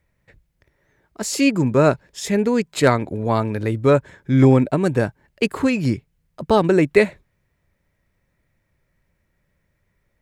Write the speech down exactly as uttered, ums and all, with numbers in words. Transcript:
ꯑꯁꯤꯒꯨꯝꯕ ꯁꯦꯟꯗꯣꯏ ꯆꯥꯡ ꯋꯥꯡꯅ ꯂꯩꯕ ꯂꯣꯟ ꯑꯃꯗ ꯑꯩꯈꯣꯏꯒꯤ ꯑꯄꯥꯝꯕ ꯂꯩꯇꯦ!